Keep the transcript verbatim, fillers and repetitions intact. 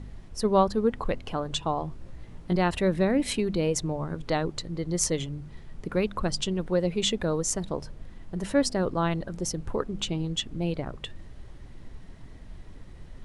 Sir Walter would quit Kellynch Hall, and after a very few days more of doubt and indecision, the great question of whither he should go was settled, and the first outline of this important change made out.